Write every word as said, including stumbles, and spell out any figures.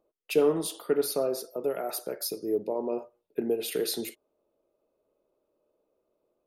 Jones criticized other aspects of the Obama administration's